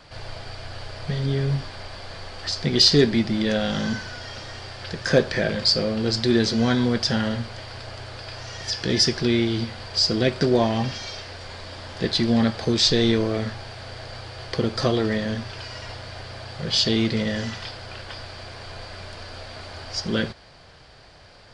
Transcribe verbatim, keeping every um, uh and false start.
menu. I think it should be the um, the cut pattern. So let's do this one more time. It's basically select the wall that you want to post or put a color in or shade in. Select